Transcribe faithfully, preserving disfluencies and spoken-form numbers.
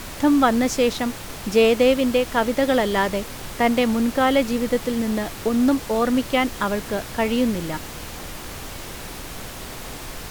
യുദ്ധം വന്ന ശേഷം ജയദേവിന്റെ കവിതകളല്ലാതെ തന്റെ മുൻകാല ജീവിതത്തിൽ നിന്ന് ഒന്നും ഓർമിക്കാൻ അവൾക്ക് കഴിയുന്നില്ല.